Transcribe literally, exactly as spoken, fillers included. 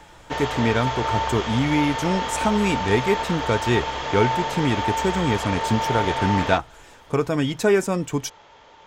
개 팀이랑 또 각조 이 위 중 상위 네 개 팀까지 열두 팀이 이렇게 최종 예선에 진출하게 됩니다. 그렇다면 이 차 예선 조추